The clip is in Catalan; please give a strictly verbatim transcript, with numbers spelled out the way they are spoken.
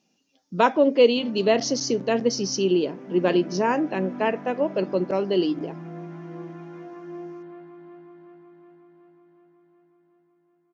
Va conquerir diverses ciutats de Sicília, rivalitzant amb Cartago pel control de l'illa.